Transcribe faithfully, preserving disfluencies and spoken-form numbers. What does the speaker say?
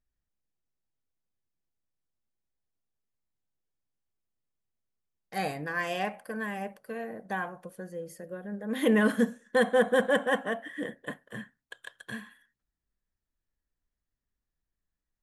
É, na época, na época dava para fazer isso, agora não dá mais não.